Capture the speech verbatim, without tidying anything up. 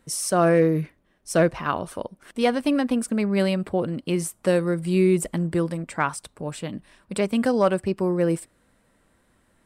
so, so powerful. The other thing that I think is going to be really important is the reviews and building trust portion, which I think a lot of people really